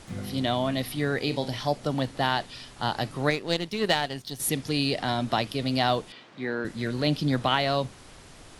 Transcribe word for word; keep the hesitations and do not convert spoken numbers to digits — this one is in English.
you know, and if you're able to help them with that, uh, a great way to do that is just simply um, by giving out your, your link in your bio.